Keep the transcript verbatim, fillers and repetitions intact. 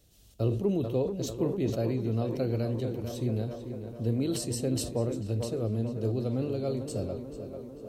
El promotor és propietari d'una altra granja porcina de mil sis-cents porcs d'encebament degudament legalitzada.